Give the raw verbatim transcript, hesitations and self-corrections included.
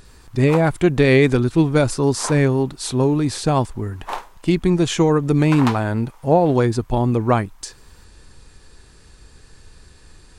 Day after day the little vessel sailed slowly southward, keeping the shore of the mainland always upon the right.